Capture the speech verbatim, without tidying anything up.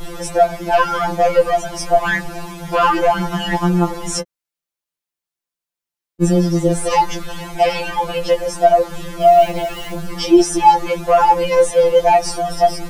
dezessete, é realmente questão de se adequar às realidades suas.